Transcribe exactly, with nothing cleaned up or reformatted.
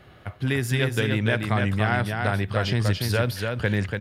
plaisir de les mettre en lumière dans les prochains épisodes. Prenez le